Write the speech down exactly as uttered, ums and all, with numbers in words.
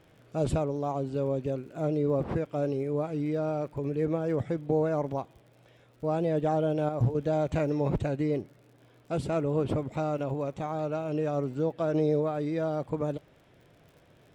أسأل الله عز وجل أن يوفقني وإياكم لما يحب ويرضى، وأن يجعلنا هداة مهتدين. أسأله سبحانه وتعالى أن يرزقني وإياكم